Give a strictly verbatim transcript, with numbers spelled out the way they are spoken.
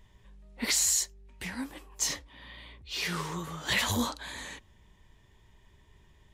Experiment, you little